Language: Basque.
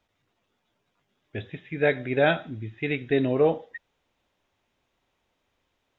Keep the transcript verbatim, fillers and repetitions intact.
Pestizidak dira bizirik den oro